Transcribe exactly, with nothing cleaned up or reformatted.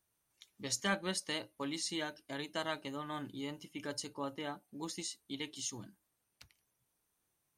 Besteak beste, poliziak herritarrak edonon identifikatzeko atea guztiz ireki zuen.